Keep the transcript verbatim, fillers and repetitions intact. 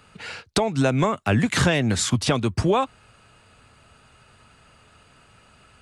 tendent la main à l'Ukraine. Soutien de poids